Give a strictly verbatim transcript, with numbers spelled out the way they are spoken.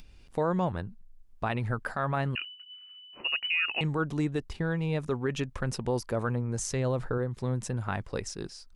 For a moment, biting her carmine inwardly the tyranny of the rigid principles governing the sale of her influence in high places.